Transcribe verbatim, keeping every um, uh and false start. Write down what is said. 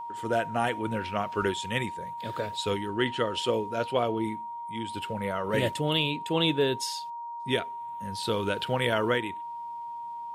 for that night when there's not producing anything. Okay. So your recharge. So that's why we use the twenty hour rating. Yeah, twenty, twenty that's. Yeah. And so that twenty hour rating.